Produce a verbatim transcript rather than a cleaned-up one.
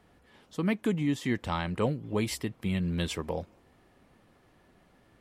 So make good use of your time. Don't waste it being miserable.